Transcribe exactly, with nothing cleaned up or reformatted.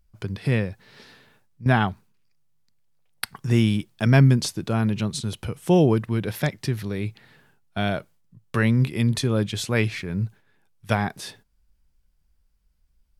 happened here. Now, the amendments that Diana Johnson has put forward would effectively uh, bring into legislation that